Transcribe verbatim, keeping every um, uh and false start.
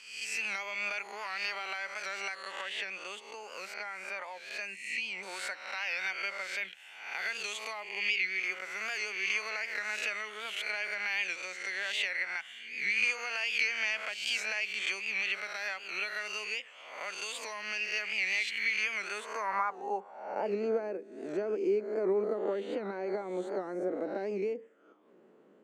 नवंबर को आने वाला है पचास लाख का क्वेश्चन दोस्तों, उसका आंसर ऑप्शन सी हो सकता है नब्बे परसेंट। अगर दोस्तों आपको मेरी वीडियो पसंद है तो वीडियो को लाइक करना, चैनल को सब्सक्राइब करना एंड दोस्तों के साथ शेयर करना। वीडियो को लाइक है मैं पच्चीस लाइक जो कि मुझे पता है आप पूरा कर दोगे। और दोस्तों हम मिलते हैं अपनी नेक्स्ट वीडियो में। दोस्तों हम आपको अगली बार जब एक करोड़ का क्वेश्चन आएगा हम उसका आंसर बताएंगे।